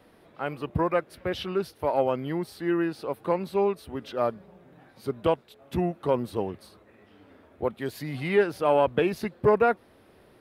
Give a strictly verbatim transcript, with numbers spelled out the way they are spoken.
I'm the product specialist for our new series of consoles, which are the Dot two consoles. What you see here is our basic product.